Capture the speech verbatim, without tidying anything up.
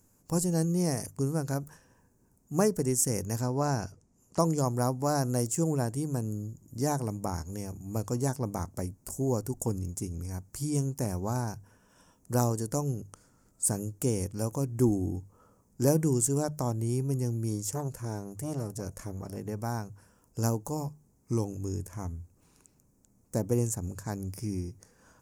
เพราะฉะนั้นเนี่ยคุณผู้ฟังครับไม่ปฏิเสธนะครับว่าต้องยอมรับว่าในช่วงเวลาที่มันยากลำบากเนี่ยมันก็ยากลำบากไปทั่วทุกคนจริงๆนะครับเพียงแต่ว่าเราจะต้องสังเกตแล้วก็ดูแล้วดูซิว่าตอนนี้มันยังมีช่องทางที่เราจะทำอะไรได้บ้างเราก็ลงมือทำแต่ประเด็นสำคัญคือ